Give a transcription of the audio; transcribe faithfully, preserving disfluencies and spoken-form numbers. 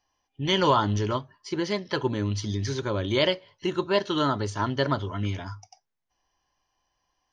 Nelo Angelo si presenta come un silenzioso cavaliere ricoperto da una pesante armatura nera.